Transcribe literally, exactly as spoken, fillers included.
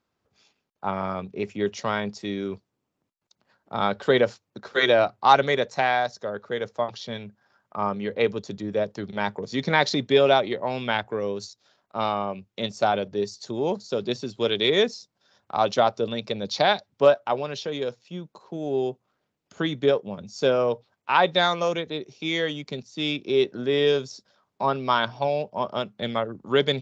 Um, if you're trying to uh, create a create a automate a task or create a function, um, you're able to do that through macros. You can actually build out your own macros um, inside of this tool. So this is what it is. I'll drop the link in the chat, but I want to show you a few cool pre-built ones. So I downloaded it here. You can see it lives on my home on, on in my ribbon